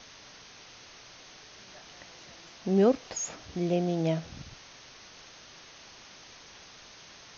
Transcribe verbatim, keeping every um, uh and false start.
мертв для меня